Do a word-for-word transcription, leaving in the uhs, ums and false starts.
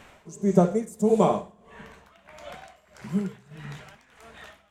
Gespielt hat Nils Thoma.